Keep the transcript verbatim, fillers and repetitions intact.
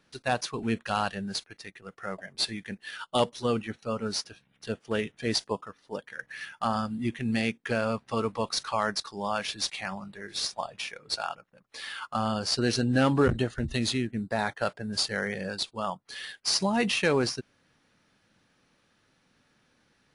that's what we've got in this particular program. So you can upload your photos to, to Facebook or Flickr. Um, you can make uh, photo books, cards, collages, calendars, slideshows out of them. Uh, so there's a number of different things you can back up in this area as well. Slideshow is the